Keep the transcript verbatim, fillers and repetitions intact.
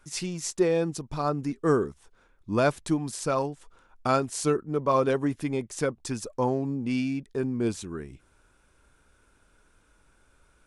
He stands upon the earth, left to himself, uncertain about everything except his own need and misery.